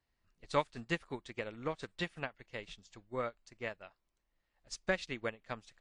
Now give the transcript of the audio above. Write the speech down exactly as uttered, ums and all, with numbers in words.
It's often difficult to get a lot of different applications to work together, especially when it comes to